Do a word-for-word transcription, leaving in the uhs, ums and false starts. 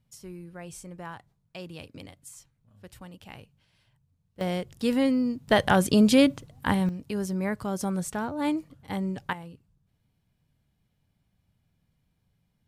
to race in about eighty-eight minutes wow. for twenty K. But given that I was injured, um, it was a miracle I was on the start line, and I